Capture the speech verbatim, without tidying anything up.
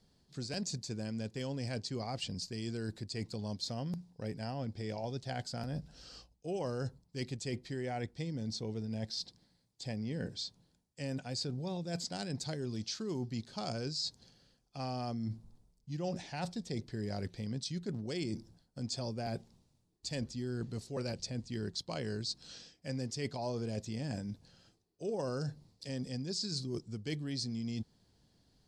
presented to them that they only had two options. They either could take the lump sum right now and pay all the tax on it, or they could take periodic payments over the next ten years. And I said, well, that's not entirely true, because um, you don't have to take periodic payments. You could wait until that tenth year, before that tenth year expires, and then take all of it at the end. Or, and, and this is the big reason you need